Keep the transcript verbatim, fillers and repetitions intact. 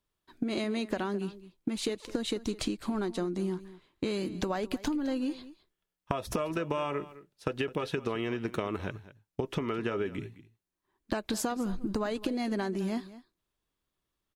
ਮੈਂ ਐਵੇਂ ਕਰਾਂਗੀ। ਮੈਂ ਛੇਤੀ ਤੋਂ ਛੇਤੀ ਠੀਕ ਹੋਣਾ ਚਾਹੁੰਦੀ ਹਾਂ। ਇਹ ਦਵਾਈ ਕਿੱਥੋਂ ਮਿਲੇਗੀ? ਹਸਪਤਾਲ ਦੇ ਬਾਹਰ ਸੱਜੇ ਪਾਸੇ ਦਵਾਈਆਂ ਦੀ ਦੁਕਾਨ ਹੈ, ਉੱਥੋਂ ਮਿਲ ਜਾਵੇਗੀ। ਡਾਕਟਰ ਸਾਹਿਬ, ਦਵਾਈ ਕਿੰਨੇ ਦਿਨਾਂ ਦੀ ਹੈ?